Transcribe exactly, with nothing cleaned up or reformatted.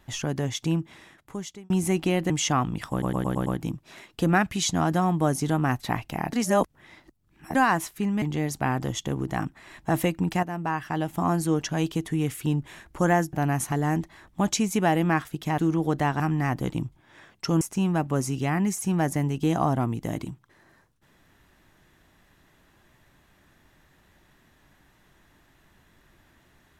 را داشتیم پشت میز گرد شام می‌خوردیم که من پیشنهاد آن بازی را مطرح کردم. را از فیلم انجرز برداشته بودم و فکر می‌کردم برخلاف آن زوجهایی که توی فیلم پر از دانسالند، ما چیزی برای مخفی کردن دروغ و دغل هم نداریم، چون استیم و بازیگر نیستیم و زندگی آرامی داریم.